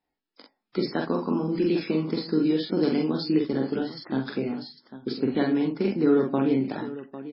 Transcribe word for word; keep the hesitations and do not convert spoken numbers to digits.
Destacó como un diligente estudioso de lenguas y literaturas extranjeras, especialmente de Europa Oriental.